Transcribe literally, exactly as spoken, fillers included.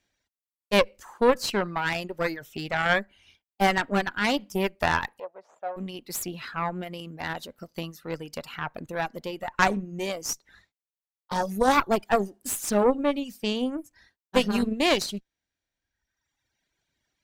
it puts your mind where your feet are. And when I did that, it was so neat to see how many magical things really did happen throughout the day that I missed a lot, like a, so many things that uh-huh. you miss. You